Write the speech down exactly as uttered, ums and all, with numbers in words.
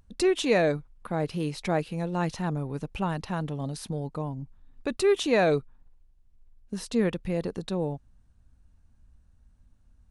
"Bertuccio!" cried he, striking a light hammer with a pliant handle on a small gong. "Bertuccio!" The steward appeared at the door.